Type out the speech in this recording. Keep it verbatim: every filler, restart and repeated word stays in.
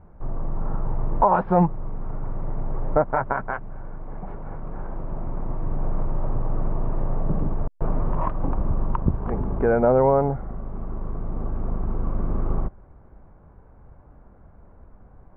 Awesome. Get another one.